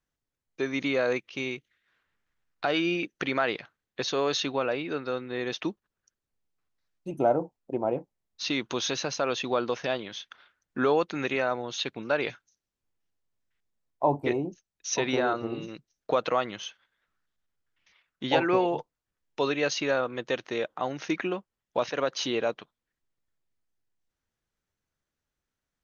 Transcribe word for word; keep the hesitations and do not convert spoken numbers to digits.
Te diría de que hay primaria. ¿Eso es igual ahí, donde, donde eres tú? Sí, claro, primaria. Sí, pues es hasta los igual doce años. Luego tendríamos secundaria, Ok, que ok, ok, serían cuatro años. Y ya ok. luego podrías ir a meterte a un ciclo o hacer bachillerato.